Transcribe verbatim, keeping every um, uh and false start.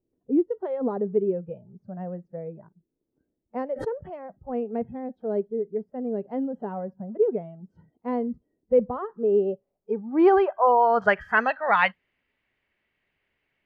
I used to play a lot of video games when I was very young. And at some par- point, my parents were like, you're, you're spending like endless hours playing video games. And they bought me a really old, like from a garage